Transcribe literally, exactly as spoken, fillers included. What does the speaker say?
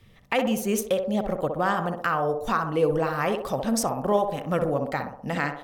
ไอ้ Disease X เนี่ยปรากฏว่ามันเอาความเลวร้ายของทั้งสองโรคเนี่ยมารวมกันนะคะ